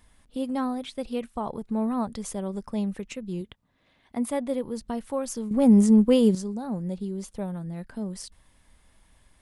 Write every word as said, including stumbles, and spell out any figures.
He acknowledged that he had fought with Moraunt to settle the claim for tribute, and said that it was by force of winds and waves alone that he was thrown on their coast.